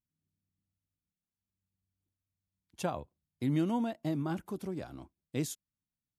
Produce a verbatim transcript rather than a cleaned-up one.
Ciao, il mio nome è Marco Troiano e